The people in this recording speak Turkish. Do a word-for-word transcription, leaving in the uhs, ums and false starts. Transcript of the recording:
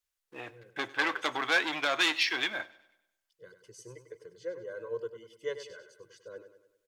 E, peruk da burada imdada yetişiyor değil mi? Ya kesinlikle tabii canım. Yani o da bir ihtiyaç yani. Sonuçta hani